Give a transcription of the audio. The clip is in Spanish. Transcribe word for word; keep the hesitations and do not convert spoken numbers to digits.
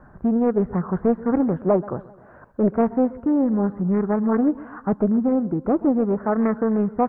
ciñe de San José sobre los laicos. El caso es que Monseñor Balmori ha tenido el detalle de dejarnos un mensaje